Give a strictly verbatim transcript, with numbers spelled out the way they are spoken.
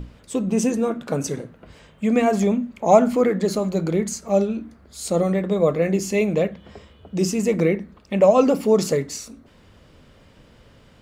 So this is not considered. You may assume all four edges of the grids are surrounded by water, and is saying that this is a grid and all the four sides